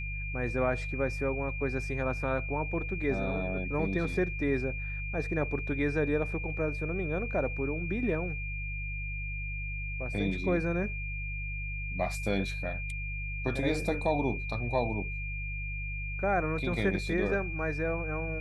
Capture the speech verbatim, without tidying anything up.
Mas eu acho que vai ser alguma coisa assim relacionada com a portuguesa. Não, Ah, não tenho entendi. certeza. Mas que na portuguesa ali ela foi comprada, se eu não me engano, cara, por um bilhão. Bastante Entendi. coisa, né? Bastante, cara. Portuguesa É, tá em qual grupo? Tá com qual grupo? cara, eu não Quem tenho que é certeza, investidor? mas é, um- é um